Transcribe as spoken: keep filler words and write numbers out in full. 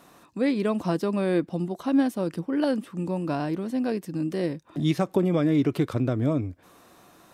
왜 이런 과정을 번복하면서 이렇게 혼란을 준 건가 이런 생각이 드는데 이 사건이 만약에 이렇게 간다면